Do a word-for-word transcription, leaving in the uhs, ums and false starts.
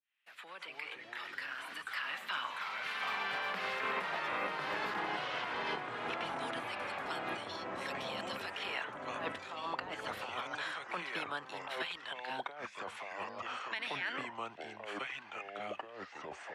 Vordenker-Podcast des K F V. Episode sechsundzwanzig. Verkehrter Verkehr. Albtraum Geisterfahrer. Und wie man ihn verhindern kann. Meine Herren. Und wie man ihn verhindern kann.